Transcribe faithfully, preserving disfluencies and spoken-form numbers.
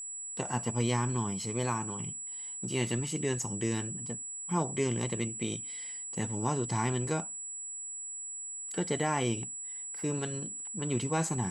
ก็อาจจะพยายามหน่อยใช้เวลาหน่อยจริงๆอาจจะไม่ใช่เดือนสองเดือนอาจจะห้าหกเดือนหรืออาจจะเป็นปีแต่ผมว่าสุดท้ายมันก็ก็จะได้เองคือมันมันอยู่ที่วาสนา